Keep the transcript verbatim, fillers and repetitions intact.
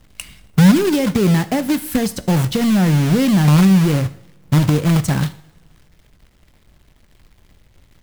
New Year Day na every first of January wey na New Year we dey enter.